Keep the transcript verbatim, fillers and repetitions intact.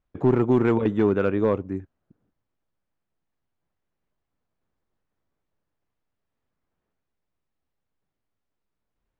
Curre Curre Guagliò, te la ricordi?